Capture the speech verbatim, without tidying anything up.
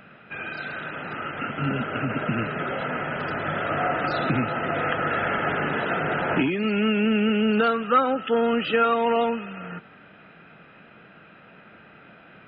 إن بطش ربك